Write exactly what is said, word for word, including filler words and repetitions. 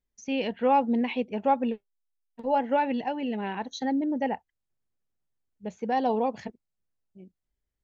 بصي الرعب من ناحيه الرعب اللي هو الرعب القوي اللي ما عرفتش انام منه ده لا. بس بقى لو رعب خفيف